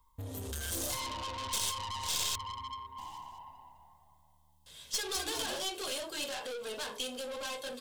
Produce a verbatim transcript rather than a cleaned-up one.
Chào mừng các bạn game tuổi yêu quý đã đến với bản tin Game Mobile tuần